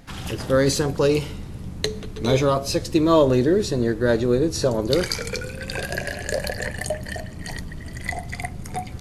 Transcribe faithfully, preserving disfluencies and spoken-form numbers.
It's very simply measure out sixty milliliters in your graduated cylinder.